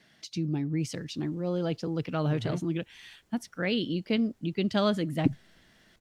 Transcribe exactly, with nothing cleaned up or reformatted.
to do my research, and I really like to look at all the hotels mm-hmm. and look at it. That's great. You can you can tell us exactly